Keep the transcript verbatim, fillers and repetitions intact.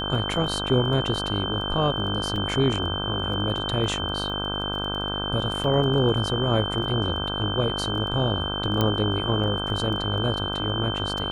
I trust your Majesty will pardon this intrusion on her meditations, but a foreign lord has arrived from England and waits in the parlour, demanding the honour of presenting a letter to your Majesty.